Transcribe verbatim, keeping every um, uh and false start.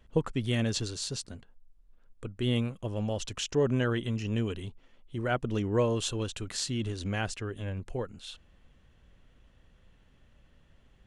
Hooke began as his assistant, but being of a most extraordinary ingenuity, he rapidly rose so as to exceed his master in importance.